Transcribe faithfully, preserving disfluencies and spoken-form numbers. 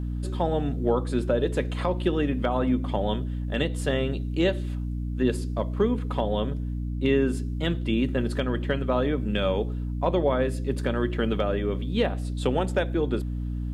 This column works is that it's a calculated value column, and it's saying if this approved column is empty, then it's going to return the value of no. Otherwise, it's going to return the value of yes. So once that field is